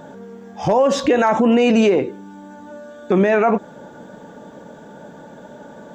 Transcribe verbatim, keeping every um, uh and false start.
होश के नाखून नहीं लिए तो मेरे रब